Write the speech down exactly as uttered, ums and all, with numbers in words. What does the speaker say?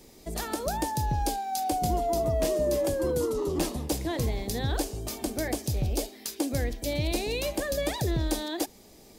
Kalena, birthday, birthday, Kalena.